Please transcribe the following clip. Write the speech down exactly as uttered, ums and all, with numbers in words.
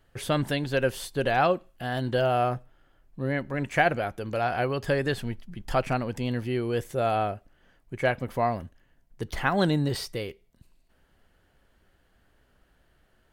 some things that have stood out, and uh, we're gonna, we're going to chat about them. But I, I will tell you this, and we, we touch on it with the interview with uh, with Jack McFarland. The talent in this state.